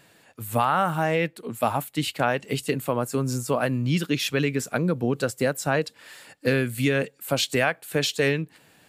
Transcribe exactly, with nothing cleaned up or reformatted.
Wahrheit und Wahrhaftigkeit, echte Informationen sind so ein niedrigschwelliges Angebot, dass derzeit äh, wir verstärkt feststellen,